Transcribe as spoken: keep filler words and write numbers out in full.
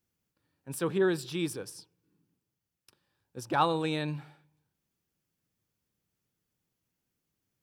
And so here is Jesus, this Galilean